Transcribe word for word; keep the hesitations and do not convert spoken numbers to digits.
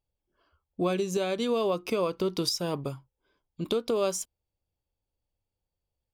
Walizaliwa wakiwa watoto saba. Mtoto wa